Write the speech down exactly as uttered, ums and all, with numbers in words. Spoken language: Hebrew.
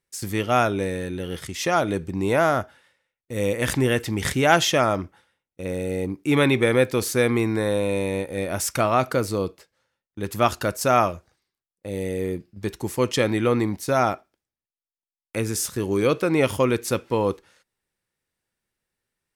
סבירה ל, לרכישה, לבנייה, איך נראית מחיה שם, אם אני באמת עושה מין השכרה כזאת לטווח קצר, בתקופות שאני לא נמצא, איזה שכירויות אני יכול לצפות,